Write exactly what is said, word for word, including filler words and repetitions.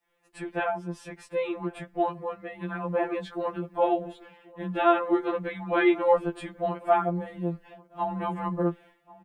two thousand sixteen, with two point one million Alabamians going to the polls, and dying, we're going to be way north of two point five million on November